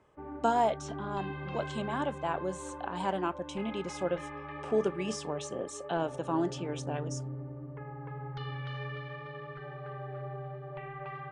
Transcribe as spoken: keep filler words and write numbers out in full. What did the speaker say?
But um, what came out of that was I had an opportunity to sort of pool the resources of the volunteers that I was